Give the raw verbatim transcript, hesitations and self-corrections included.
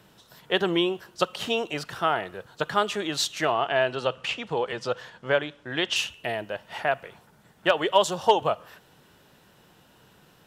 It means the king is kind, the country is strong, and the people is very rich and happy. Yeah, we also hope